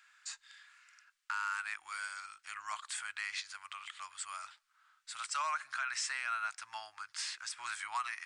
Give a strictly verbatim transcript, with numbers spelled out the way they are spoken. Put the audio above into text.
and it will it'll rock the foundations of another club as well. So that's all I can kind of say on it at the moment. I suppose if you want to,